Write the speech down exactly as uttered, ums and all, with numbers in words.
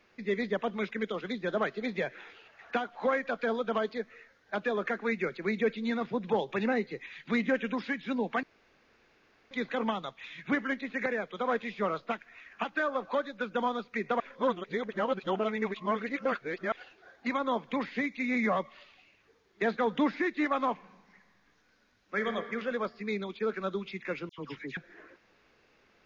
Везде, везде, под мышками тоже, везде, давайте, везде. Так, ходит Отелло, давайте. Отелло, как вы идете? Вы идете не на футбол, понимаете? Вы идете душить жену, понимаете? Из карманов. Выплюньте сигарету. Давайте еще раз. Так, Отелло входит, Дездемона спит. Давай. Иванов, душите ее. Я сказал, душите, Иванов. Но, Иванов, неужели вас семейного человека надо учить, как жену душить?